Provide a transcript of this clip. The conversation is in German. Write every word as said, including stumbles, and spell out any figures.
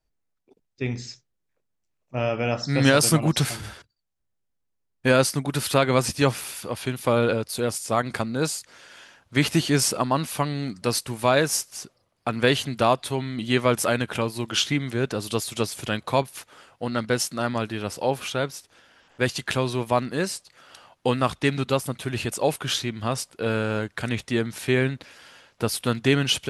Dings, äh, wäre das Hm, Ja, besser, wenn ist eine man das gute, kann. ja, ist eine gute Frage. Was ich dir auf, auf jeden Fall äh, zuerst sagen kann, ist, wichtig ist am Anfang, dass du weißt, an welchem Datum jeweils eine Klausur geschrieben wird, also dass du das für deinen Kopf und am besten einmal dir das aufschreibst, welche Klausur wann ist. Und nachdem du das natürlich jetzt aufgeschrieben hast, äh, kann ich dir empfehlen, dass du dann dementsprechend